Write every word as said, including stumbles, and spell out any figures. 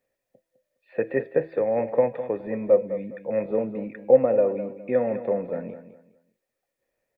Cette espèce se rencontre au Zimbabwe, en Zambie, au Malawi et en Tanzanie.